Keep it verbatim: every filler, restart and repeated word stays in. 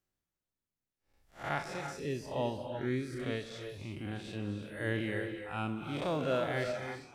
Six is all cruise, which you mentioned earlier. Um, you know the